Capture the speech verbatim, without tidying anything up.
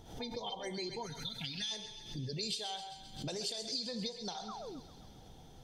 to our neighbors, no? Thailand, Indonesia, Malaysia, and even Vietnam,